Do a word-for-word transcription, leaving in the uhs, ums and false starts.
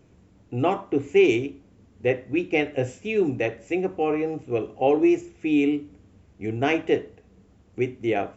Not to say that we can assume that Singaporeans will always feel united with their